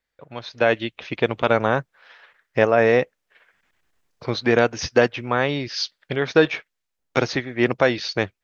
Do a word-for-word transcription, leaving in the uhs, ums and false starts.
uma cidade que fica no Paraná. Ela é considerada a cidade mais, melhor cidade para se viver no país, né?